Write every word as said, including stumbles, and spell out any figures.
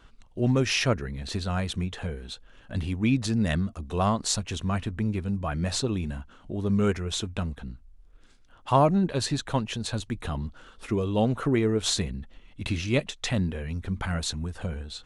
almost shuddering as his eyes meet hers, and he reads in them a glance such as might have been given by Messalina or the murderess of Duncan. Hardened as his conscience has become through a long career of sin, it is yet tender in comparison with hers.